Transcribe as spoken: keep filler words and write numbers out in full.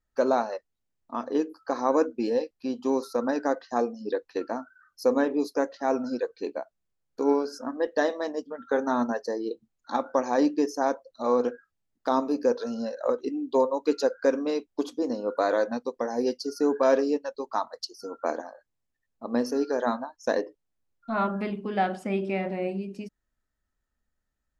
कला है। आ, एक कहावत भी है कि जो समय का ख्याल नहीं रखेगा, समय भी उसका ख्याल नहीं रखेगा। तो हमें टाइम मैनेजमेंट करना आना चाहिए। आप पढ़ाई के साथ और काम भी कर रही हैं, और इन दोनों के चक्कर में कुछ भी नहीं हो पा रहा है। ना तो पढ़ाई अच्छे से हो पा रही है, ना तो काम अच्छे से हो पा रहा है। अब मैं सही कह रहा हूँ ना शायद? हाँ बिल्कुल, आप सही कह रहे हैं ये चीज।